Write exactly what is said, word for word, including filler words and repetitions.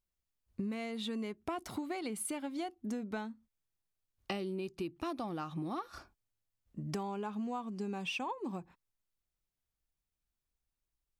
Mais je n'ai pas trouvé les serviettes de bain. Elles n'étaient pas dans l'armoire ? Dans l'armoire de ma chambre ?